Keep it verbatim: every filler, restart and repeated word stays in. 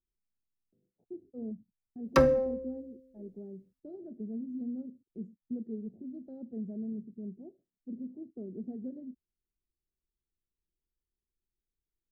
Justo, tal cual, tal cual, tal cual. Todo lo que estás diciendo es lo que yo justo estaba pensando en ese tiempo, porque justo, o sea, yo le